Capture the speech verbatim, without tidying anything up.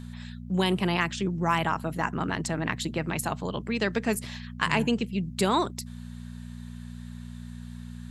when can I actually ride off of that momentum and actually give myself a little breather? Because yeah. I think if you don't